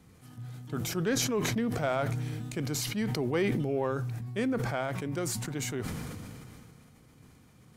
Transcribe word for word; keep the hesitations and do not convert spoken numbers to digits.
The traditional canoe pack can distribute the weight more in the pack and does traditionally